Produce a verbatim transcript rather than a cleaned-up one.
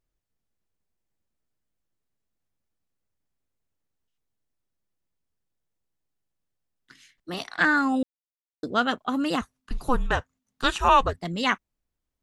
ไม่เอารู้สึกว่าแบบอ๋อไม่อยากเป็นคนแบบก็ชอบอะแต่ไม่อยาก